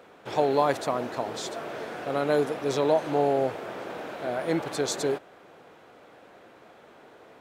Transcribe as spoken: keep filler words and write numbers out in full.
whole lifetime cost, and I know that there's a lot more uh, impetus to